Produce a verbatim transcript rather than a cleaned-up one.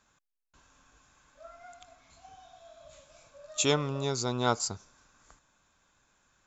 чем мне заняться